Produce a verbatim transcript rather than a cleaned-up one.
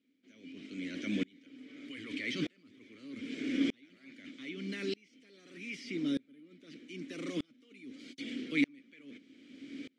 La oportunidad tan bonita. Pues lo que hay son temas, procurador. Hay una, hay una lista larguísima de preguntas, interrogatorio. Óigame, pero